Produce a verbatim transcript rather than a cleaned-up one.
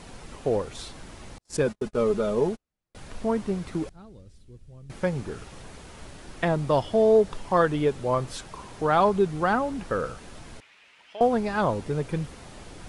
course," said the dodo, pointing to Alice with one finger, and the whole party at once crowded round her, calling out in a confused